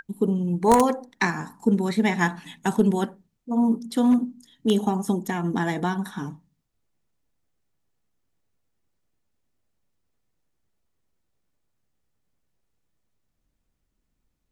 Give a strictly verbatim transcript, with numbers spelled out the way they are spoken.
คุณโบ๊ทอ่าคุณโบ๊ทใช่ไหมคะอ่าคุณโบ๊ทช่วงช่วงมีความทรงจำอะไรบ้างคะ